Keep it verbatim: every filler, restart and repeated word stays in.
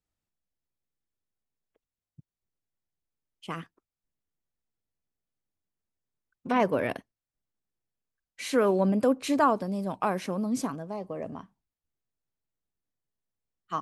啥？外国人是我们都知道的那种耳熟能详的外国人吗？好，